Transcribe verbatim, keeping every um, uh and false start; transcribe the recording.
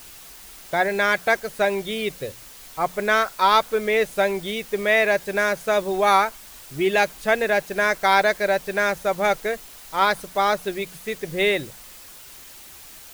कर्नाटक सङ्गीत अपना आपमे सङ्गीतमय रचनासभ वा विलक्षण रचनाकारक रचनासभक आसपास विकसित भेल।